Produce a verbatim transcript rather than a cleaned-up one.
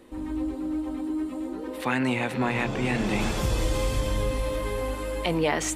Finally have my happy ending. And yes,